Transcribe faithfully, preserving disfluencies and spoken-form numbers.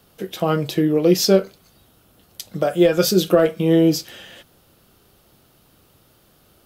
perfect time to release it. But yeah, this is great news.